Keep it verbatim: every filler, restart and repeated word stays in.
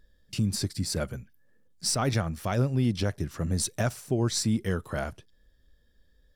nineteen sixty-seven, Saigon violently ejected from his F four C aircraft.